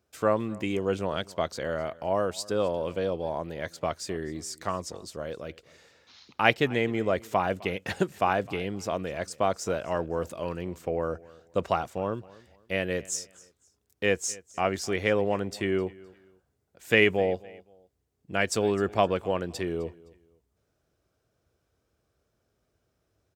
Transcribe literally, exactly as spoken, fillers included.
from the original Xbox era are still available on the Xbox Series consoles, right? Like, I could name you like five game five games on the Xbox that are worth owning for the platform, and it's it's obviously Halo one and two, Fable, Knights of the Old Republic one and two.